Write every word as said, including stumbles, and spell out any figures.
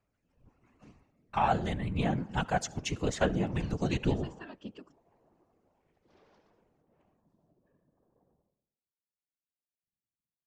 Ahal den heinean, akats gutxiko esaldiak bilduko ditugu.